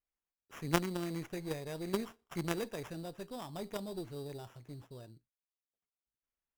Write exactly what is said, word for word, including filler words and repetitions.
Zibilinoen hiztegia erabiliz, Kimeleta izendatzeko hamaika modu zeudela jakin zuen.